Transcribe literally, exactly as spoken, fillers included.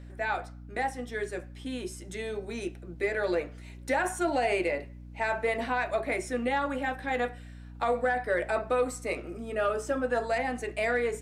Without messengers of peace do weep bitterly. Desolated have been high. Okay, so now we have kind of a record, a boasting, you know, some of the lands and areas